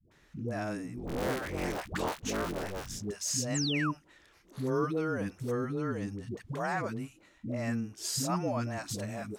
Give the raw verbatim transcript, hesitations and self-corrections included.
Uh, we're in a culture that is descending further and further into depravity, and someone has to have the